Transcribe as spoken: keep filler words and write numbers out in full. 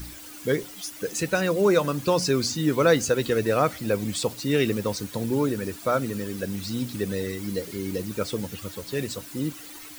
C'est un héros et en même temps, c'est aussi, voilà, il savait qu'il y avait des rafles, il a voulu sortir, il aimait danser le tango, il aimait les femmes, il aimait la musique, il aimait, il a, et il a dit personne ne m'empêchera de sortir, il est sorti.